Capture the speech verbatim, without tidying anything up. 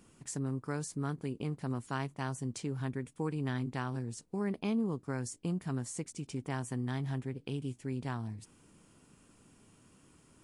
maximum gross monthly income of five thousand two hundred forty-nine dollars or an annual gross income of sixty-two thousand nine hundred eighty-three dollars.